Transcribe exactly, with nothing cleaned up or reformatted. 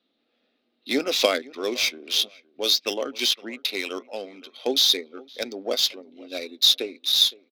Unified Grocers was the largest retailer owned wholesaler in the western United States.